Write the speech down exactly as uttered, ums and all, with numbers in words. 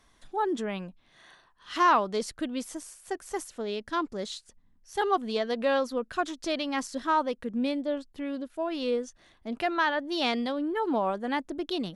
Wondering how this could be su- successfully accomplished, some of the other girls were cogitating as to how they could meander through the four years and come out at the end knowing no more than at the beginning.